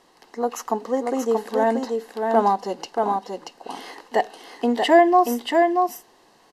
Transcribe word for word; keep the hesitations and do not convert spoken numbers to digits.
It looks completely, looks different, completely different from authentic, from authentic one. The internals, the internals